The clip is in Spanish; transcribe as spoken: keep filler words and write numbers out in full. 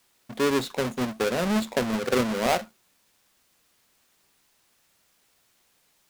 autores contemporáneos como Renoir,